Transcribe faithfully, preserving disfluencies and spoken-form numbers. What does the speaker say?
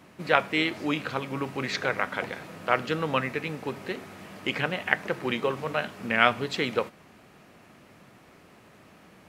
যাতে ওই খালগুলো পরিষ্কার রাখা যায় তার জন্য মনিটরিং করতে এখানে একটা পরিকল্পনা নেওয়া হয়েছে এই দপ্তর